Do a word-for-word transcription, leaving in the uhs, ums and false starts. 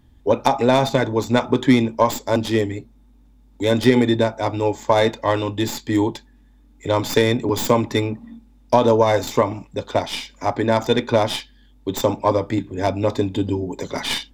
What happened last night was not between us and Jamie. We and Jamie did not have no fight or no dispute. You know what I'm saying? It was something otherwise from the clash. Happened after the clash with some other people. It had nothing to do with the clash.